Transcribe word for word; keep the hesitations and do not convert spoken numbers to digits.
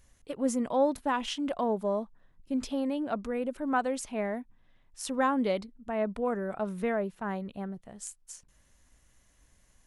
It was an old-fashioned oval containing a braid of her mother's hair, surrounded by a border of very fine amethysts.